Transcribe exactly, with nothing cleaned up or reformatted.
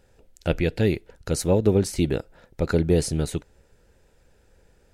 Apie tai, kas valdo valstybę, pakalbėsime su